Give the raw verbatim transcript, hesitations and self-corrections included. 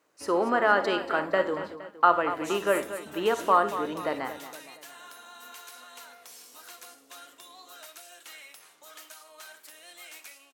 சோமராஜை கண்டதும் அவள் விழிகள் வியப்பால் விரிந்தன.